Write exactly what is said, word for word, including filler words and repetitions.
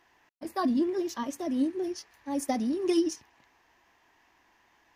I study English, I study English, I study English.